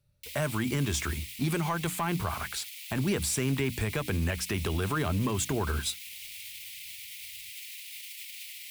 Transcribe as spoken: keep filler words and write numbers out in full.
Every industry, even hard-to-find products. And we have same-day pickup and next-day delivery on most orders.